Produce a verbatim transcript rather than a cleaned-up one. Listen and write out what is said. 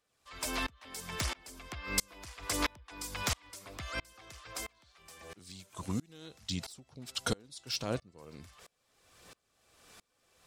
Wie Grüne die Zukunft Kölns gestalten wollen.